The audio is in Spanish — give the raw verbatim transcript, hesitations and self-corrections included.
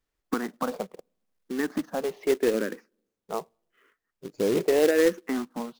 Por, por ejemplo, Netflix sale siete dólares, ¿no? Okay. siete dólares en función